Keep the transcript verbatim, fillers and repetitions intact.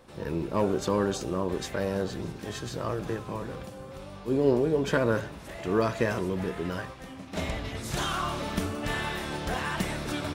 and all of its artists and all of its fans, and it's just an honor to be a part of it. We're gonna, we're gonna try to, to rock out a little bit tonight.